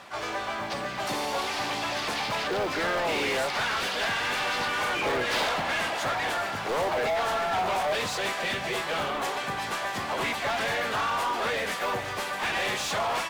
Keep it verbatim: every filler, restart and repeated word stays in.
Go girl, Leah. Roll it. What they say can't be done. We've got a long way to go, and a short